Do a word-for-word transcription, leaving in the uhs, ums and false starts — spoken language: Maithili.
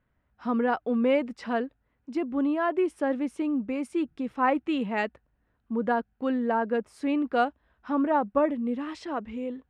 हमरा उम्मेद छल जे बुनियादी सर्विसिंग बेसी किफायती होयत, मुदा कुल लागत सुनि कऽ हमरा बड़ निराशा भेल।